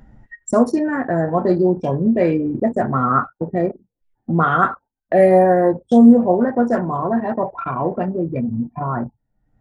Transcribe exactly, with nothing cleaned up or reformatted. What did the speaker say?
首先咧，誒，我哋要準備一隻馬，OK，馬，誒，最好咧嗰隻馬咧係一個跑緊嘅形態。